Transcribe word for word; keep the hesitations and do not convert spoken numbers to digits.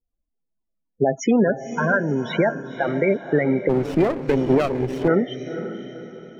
La Xina ha anunciat també la intenció d'enviar missions